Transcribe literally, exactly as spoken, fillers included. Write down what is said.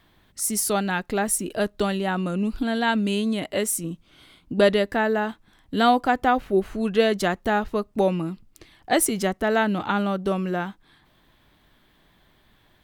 si sɔna klasi etɔ̃lia me nuxlẽla mee nye esi. Gbe ɖeka la, lãwo katã ƒo ƒu ɖe dzata ƒe kpɔ me. Esi dzata la nɔ alɔ̃ dɔm la,